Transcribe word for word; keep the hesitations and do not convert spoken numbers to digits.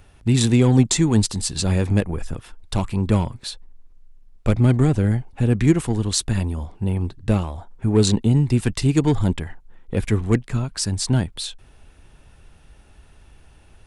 These are the only two instances I have met with of talking dogs. But my brother had a beautiful little spaniel named Dal, who was an indefatigable hunter after woodcocks and snipes.